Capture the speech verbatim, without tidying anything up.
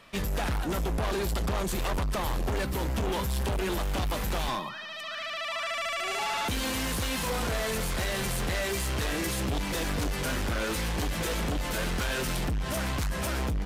Natu paljusta kansi avataan, pojat on tulos, torilla tapataan. Easy for ens, ens, ens, ens, putte, putte, putte, putte, putte.